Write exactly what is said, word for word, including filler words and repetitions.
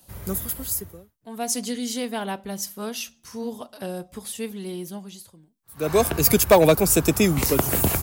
Non, franchement, je sais pas. On va se diriger vers la place Foch pour euh, poursuivre les enregistrements. Tout d'abord, est-ce que tu pars en vacances cet été ou pas ?